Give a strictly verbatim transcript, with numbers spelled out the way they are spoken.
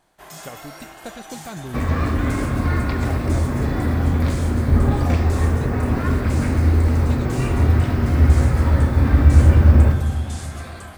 Ciao a tutti, state ascoltando